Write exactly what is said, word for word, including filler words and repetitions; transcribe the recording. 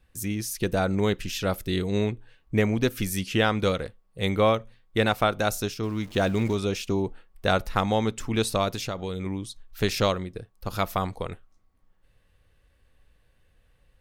زیست که در نوع پیشرفته اون نمود فیزیکی هم داره. انگار یه نفر دستش رو روی گلوم گذاشته و در تمام طول ساعت شبانه روز فشار میده تا خفم کنه.